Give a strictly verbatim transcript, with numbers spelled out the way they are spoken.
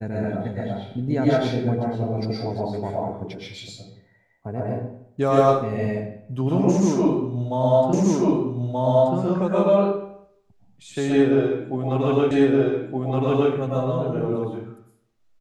Bir diğer şey makinelerden çok fazla fark açıkçası. Hani ya e, durum şu, mantığı şu, mantığı kadar şeyde, oyunlarda şeyde, oyunlarda ekrandan almıyor birazcık.